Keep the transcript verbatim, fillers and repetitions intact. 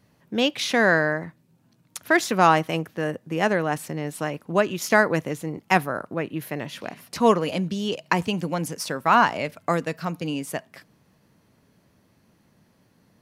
make sure, first of all, I think the, the other lesson is like what you start with isn't ever what you finish with. Totally. And B, I think the ones that survive are the companies that